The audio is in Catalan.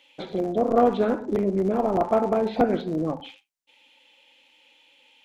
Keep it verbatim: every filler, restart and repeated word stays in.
L'esplendor roja il·luminava la part baixa dels ninots.